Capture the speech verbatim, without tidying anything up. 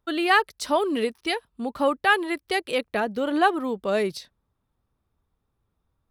पुलुआक छऊ नृत्य मुखौटा नृत्यक एकटा दुर्लभ रूप अछि।